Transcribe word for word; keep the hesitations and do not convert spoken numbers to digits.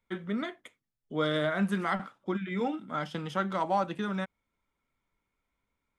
منك وانزل معاك كل يوم عشان نشجع بعض كده ونعمل